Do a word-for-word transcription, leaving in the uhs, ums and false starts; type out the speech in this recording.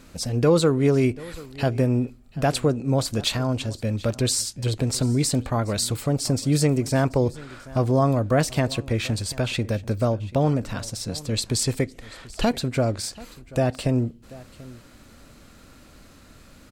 And those are really have been, that's where most of the challenge has been, but there's there's been some recent progress. So for instance, using the example of lung or breast cancer patients, especially that develop bone metastasis, there are specific types of drugs that can